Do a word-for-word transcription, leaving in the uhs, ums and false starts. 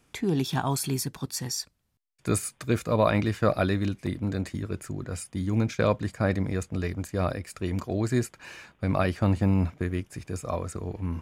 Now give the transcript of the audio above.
natürlicher Ausleseprozess. Das trifft aber eigentlich für alle wildlebenden Tiere zu, dass die Jungensterblichkeit im ersten Lebensjahr extrem groß ist. Beim Eichhörnchen bewegt sich das auch so um